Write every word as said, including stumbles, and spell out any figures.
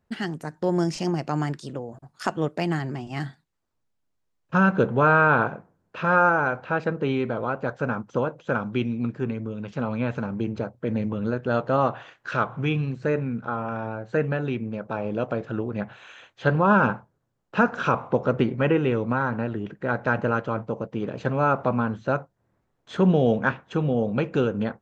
ห่างจากตัวเมืองเชียงใหม่ประมาณกี่โลขับรถไปนานไหมอ่ะถ้าเกิดว่าถ้าถ้าฉันตีแบบว่าจากสนามสมมติว่าสนามบินมันคือในเมืองนะฉันเอาง่ายๆสนามบินจากเป็นในเมืองแล้วแล้วก็ขับวิ่งเส้นอ่าเส้นแม่ริมเนี่ยไปแล้วไปทะลุเนี่ยฉันว่าถ้าขับปกติไม่ได้เร็วมากนะหรือการจราจรปกติแหละฉันว่าประมาณสักชั่วโมงอะชั่วโมงไม่เกินเนี่ย